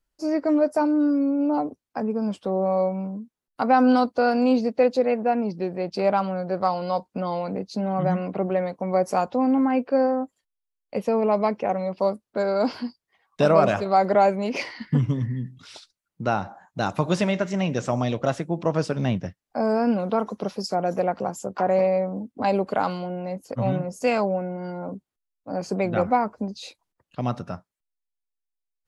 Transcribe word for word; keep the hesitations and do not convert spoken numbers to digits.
zic, învățam, adică nu știu, aveam notă nici de trecere, dar nici de zece. Eram undeva un opt nouă, deci nu aveam mm-hmm. probleme cu învățatul, numai că eseul la bac chiar mi-a fost, a fost ceva groaznic. Da, da. Făcuse meditații înainte sau mai lucrase cu profesori înainte? Uh, nu, doar cu profesoara de la clasă, care mai lucram un, ese- uh-huh. un eseu, un uh, subiect da. de bac, deci... Cam atâta.